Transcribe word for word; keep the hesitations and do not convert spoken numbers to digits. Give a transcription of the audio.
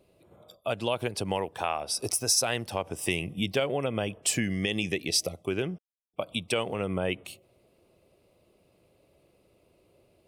I'd liken it to model cars. It's the same type of thing. You don't want to make too many that you're stuck with them, but you don't want to make